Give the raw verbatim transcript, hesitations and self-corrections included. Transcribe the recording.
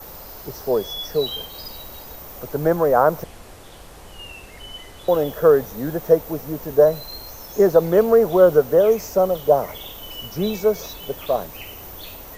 is for his children. But the memory I'm taking, I want to encourage you to take with you today is a memory where the very Son of God, Jesus the Christ,